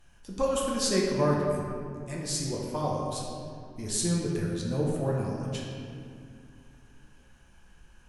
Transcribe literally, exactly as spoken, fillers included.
Suppose, for the sake of argument, and to see what follows, we assume that there is no foreknowledge.